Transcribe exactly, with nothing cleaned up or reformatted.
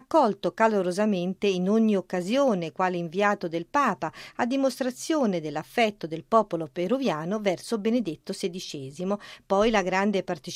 accolto calorosamente in ogni occasione quale inviato del Papa, a dimostrazione dell'affetto del popolo peruviano verso Benedetto sedicesimo. Poi la grande partecipazione